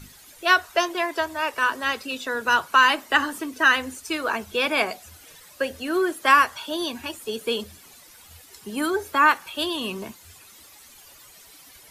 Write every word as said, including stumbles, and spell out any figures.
Yep, been there, done that, gotten that t-shirt about five thousand times too. I get it. But use that pain. Hi, Stacey. Use that pain